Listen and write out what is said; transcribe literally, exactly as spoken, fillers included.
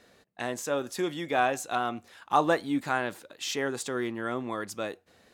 And so the two of you guys, um, I'll let you kind of share the story in your own words, but